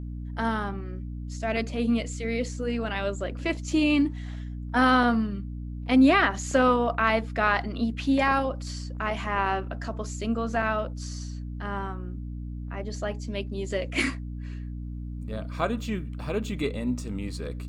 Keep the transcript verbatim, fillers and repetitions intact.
Um, started taking it seriously when I was like fifteen. Um, and yeah, so I've got an E P out. I have a couple singles out. Um, I just like to make music. Yeah. How did you, how did you get into music?